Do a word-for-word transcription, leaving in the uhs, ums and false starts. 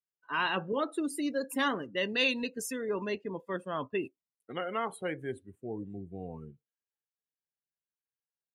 I want to see the talent that made Nick Caserio make him a first round pick. And, I, and I'll say this before we move on.